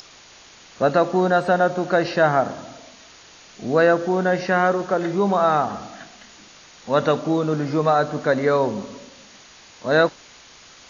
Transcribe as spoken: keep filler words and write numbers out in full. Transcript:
فتكون سنة كالشهر، ويكون الشهر كالجمعة، وتكون الجمعة كاليوم، ويكون